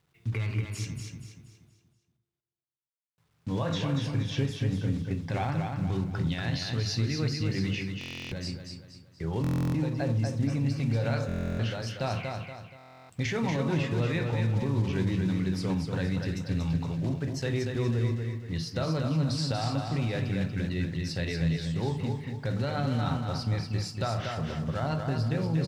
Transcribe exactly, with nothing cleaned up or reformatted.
Голицын. Младшим из предшественников Петра был князь Василий Васильевич Голицын. И он был от действительности гораздо старше. Еще молодой человек, он был уже видным лицом в правительственном кругу при царе Федоре и стал одним из самых влиятельных людей при царевне Софье, когда она по смерти старшего брата сделала